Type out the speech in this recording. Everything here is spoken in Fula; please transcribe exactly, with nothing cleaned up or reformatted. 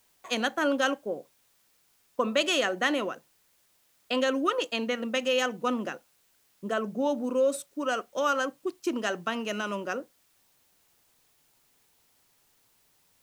e natal ngal ko ko mbegeyal danewal e ngal woni e nder mbegeyal gongal ngal goobu ros kural olal kuccitngal bange nanongal